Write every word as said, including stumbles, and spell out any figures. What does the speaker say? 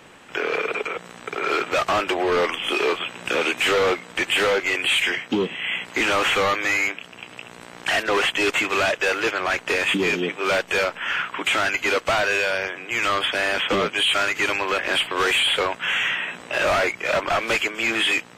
the uh, the underworld of uh, the drug the drug industry. Yeah. You know, so I mean, I know it's still people out there living like that. Still yeah, yeah. people out there who trying to get up out of there, and you know what I'm saying. So yeah. I'm just trying to get them a little inspiration. So, uh, like, I'm, I'm making music